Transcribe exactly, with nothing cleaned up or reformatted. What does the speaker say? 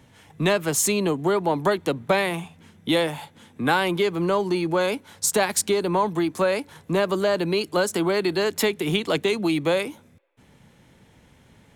Never seen a real one break the bank, yeah. And I ain't give him no leeway. Stacks get him on replay. Never let him eat less they ready to take the heat like they Weebay.